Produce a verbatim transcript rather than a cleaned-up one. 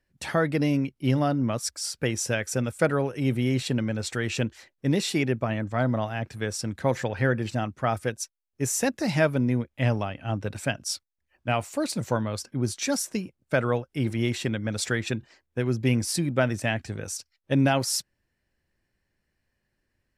targeting Elon Musk's SpaceX and the Federal Aviation Administration, initiated by environmental activists and cultural heritage nonprofits, is set to have a new ally on the defense. Now, first and foremost, it was just the Federal Aviation Administration that was being sued by these activists. And now